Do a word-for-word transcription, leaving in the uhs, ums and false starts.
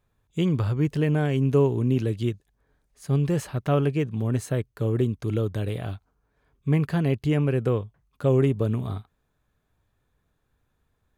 ᱤᱧ ᱵᱷᱟᱹᱵᱤᱛ ᱞᱮᱱᱟ ᱤᱧ ᱫᱚ ᱩᱱᱤ ᱞᱟᱹᱜᱤᱫ ᱥᱟᱸᱫᱮᱥ ᱦᱟᱛᱟᱣ ᱞᱟᱹᱜᱤᱫ ᱢᱚᱬᱮ ᱥᱟᱭ ᱠᱟᱹᱣᱰᱤᱧ ᱛᱩᱞᱟᱹᱣ ᱫᱟᱲᱮᱭᱟᱜᱼᱟ, ᱢᱮᱱᱠᱷᱟᱱ ᱮ ᱴᱤ ᱮᱢ ᱨᱮᱫᱚ ᱠᱟᱹᱣᱰᱤ ᱵᱟᱹᱱᱩᱜᱼᱟ ᱾